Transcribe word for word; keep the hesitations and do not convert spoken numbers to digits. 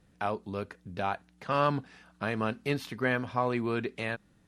outlook dot com. I'm on Instagram, Hollywood, and